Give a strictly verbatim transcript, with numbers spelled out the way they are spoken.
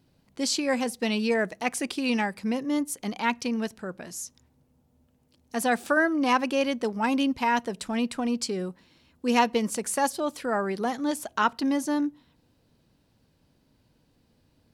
This year has been a year of executing our commitments and acting with purpose. As our firm navigated the winding path of twenty twenty-two, we have been successful through our relentless optimism,